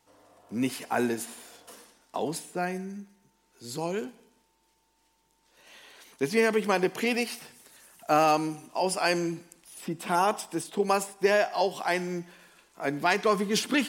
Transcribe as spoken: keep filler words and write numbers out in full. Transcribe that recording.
nicht alles aus sein soll? Deswegen habe ich meine Predigt ähm, aus einem Zitat des Thomas, der auch ein, ein weitläufiges Sprichwort